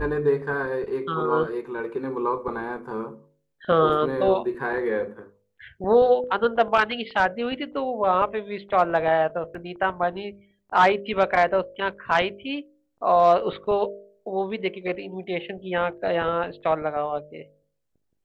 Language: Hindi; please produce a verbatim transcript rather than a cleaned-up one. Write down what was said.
मैंने देखा है, एक हाँ ब्लॉग, एक लड़के ने ब्लॉग बनाया था, हाँ। उसमें तो दिखाया गया था। वो अनंत अंबानी की शादी हुई थी तो वहां पे भी स्टॉल लगाया था उसने। नीता अंबानी आई थी बकायदा, उसके यहाँ खाई थी और उसको वो भी देखे गए थे इनविटेशन की, यहाँ का यहाँ स्टॉल लगा हुआ के।